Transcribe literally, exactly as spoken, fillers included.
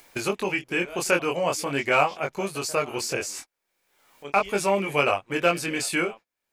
Les autorités procéderont à son égard à cause de sa grossesse. À présent, nous voilà, mesdames et messieurs,